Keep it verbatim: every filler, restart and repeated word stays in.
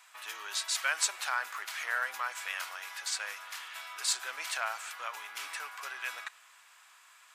do is spend some time preparing my family to say, this is going to be tough, but we need to put it in the